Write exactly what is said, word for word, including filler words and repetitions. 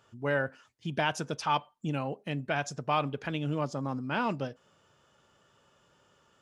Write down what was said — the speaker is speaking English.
where he bats at the top, you know, and bats at the bottom, depending on who was on, on the mound. But